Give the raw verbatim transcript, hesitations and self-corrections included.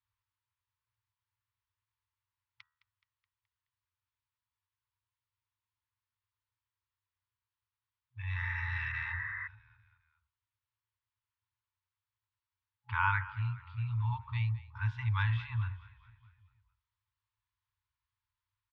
Cara, que, que louco, hein? Assim, imagina.